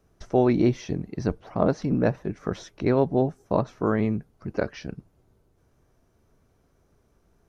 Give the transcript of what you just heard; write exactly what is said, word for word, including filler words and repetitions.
Exfoliation is a promising method for scalable phosphorene production.